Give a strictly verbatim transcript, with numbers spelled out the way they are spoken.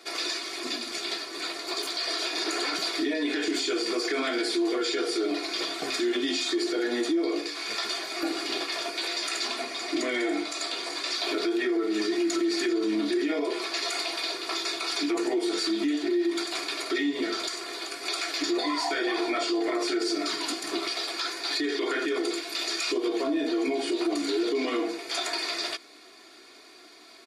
Я не хочу сейчас с доскональностью возвращаться к юридической стороне дела. Мы это делали и при исследовании материалов, допросах свидетелей, прениях, в других стадиях нашего процесса. Все, кто хотел что-то понять, давно все поняли. Я думаю,